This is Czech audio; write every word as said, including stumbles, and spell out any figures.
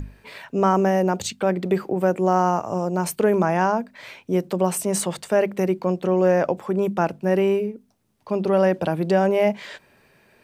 Máme například, kdybych uvedla nástroj Maják, je to vlastně software, který kontroluje obchodní partnery, kontroluje je pravidelně.